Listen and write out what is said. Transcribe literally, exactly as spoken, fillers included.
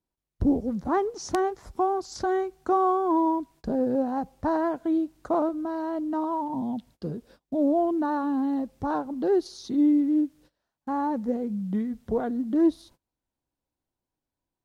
Pour vingt-cinq francs cinquante, à Paris comme à Nantes, on a un par-dessus avec du poil dessus.